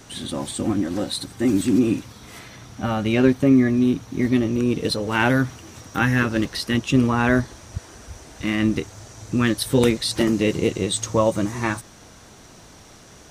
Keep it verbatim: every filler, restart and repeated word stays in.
This is also on your list of things you need. Uh, the other thing you're need you're going to need is a ladder. I have an extension ladder, and when it's fully extended, it is twelve and a half